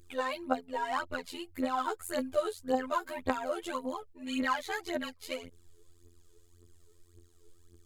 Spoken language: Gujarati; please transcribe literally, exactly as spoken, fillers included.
ક્લાયન્ટ બદલાયા પછી ગ્રાહક સંતોષ દરમાં ઘટાડો જોવો નિરાશાજનક છે.